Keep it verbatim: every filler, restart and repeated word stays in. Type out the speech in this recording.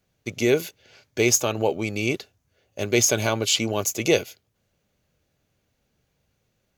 to give based on what we need and based on how much he wants to give.